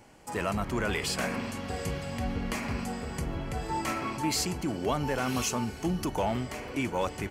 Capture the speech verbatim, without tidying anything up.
de la naturaleza. Visite wonder amazon punto com y vote